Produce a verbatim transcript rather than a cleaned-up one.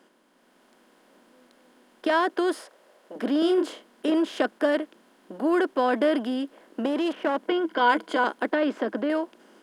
क्या तुस ग्रीन्ज इन शक्कर, गुड़ पौडर गी मेरी शापिंग कार्ट चा हटाई सकदे ओ